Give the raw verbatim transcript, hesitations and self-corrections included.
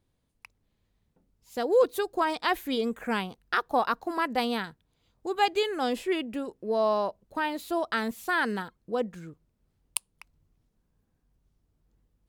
Sɛ woretu kwan afiri Nkran akɔ Akomadan a, wobɛdi nnɔnhweredu wɔ kwan so ansa na woaduru.